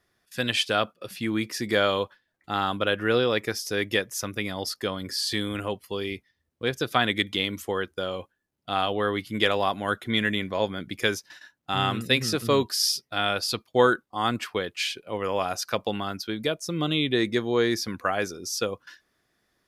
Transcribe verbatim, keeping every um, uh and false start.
finished up a few weeks ago, um, but I'd really like us to get something else going soon. Hopefully, we have to find a good game for it though, uh, where we can get a lot more community involvement. Because um, mm-hmm. thanks to folks' uh, support on Twitch over the last couple months, we've got some money to give away some prizes. So